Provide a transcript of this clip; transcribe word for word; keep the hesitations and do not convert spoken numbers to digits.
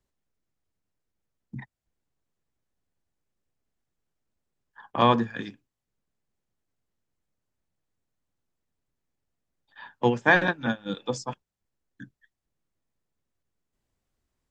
اه دي حقيقة. هو فعلا، آه، ده الصح.